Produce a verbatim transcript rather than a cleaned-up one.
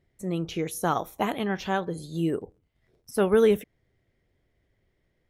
listening to yourself. That inner child is you. So really, if